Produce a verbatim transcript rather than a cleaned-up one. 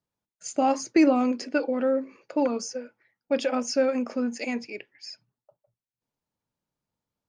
Sloths belong to the order Pelosa, which also includes anteaters.